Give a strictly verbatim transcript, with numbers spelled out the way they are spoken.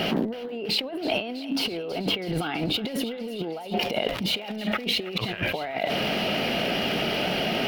really, she wasn't into interior design. She just really liked it. She had an appreciation okay. for it.